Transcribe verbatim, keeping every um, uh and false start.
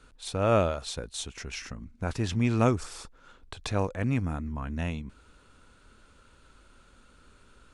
Sir, said Sir Tristram, that is me loath to tell any man my name.